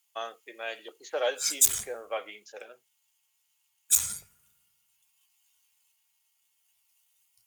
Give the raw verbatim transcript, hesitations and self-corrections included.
Anche meglio. Chi sarà il team che va a vincere?